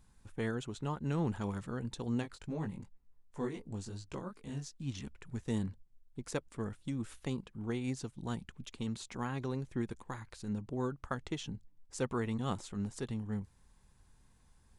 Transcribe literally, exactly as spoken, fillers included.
Affairs was not known, however, until next morning, for it was as dark as Egypt within, except for a few faint rays of light which came straggling through the cracks in the board partition separating us from the sitting room.